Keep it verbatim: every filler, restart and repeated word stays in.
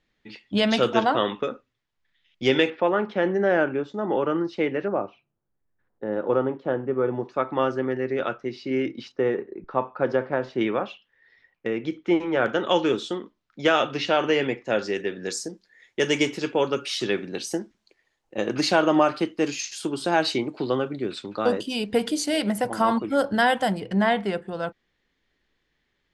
Yemek Çadır falan? kampı. Yemek falan kendin ayarlıyorsun ama oranın şeyleri var. Ee, oranın kendi böyle mutfak malzemeleri, ateşi, işte kap kacak her şeyi var. Ee, gittiğin yerden alıyorsun. Ya dışarıda yemek tercih edebilirsin ya da getirip orada pişirebilirsin. Ee, dışarıda marketleri, şu su bu su her şeyini kullanabiliyorsun Çok gayet iyi. Peki şey mesela makul. kampı nereden nerede yapıyorlar?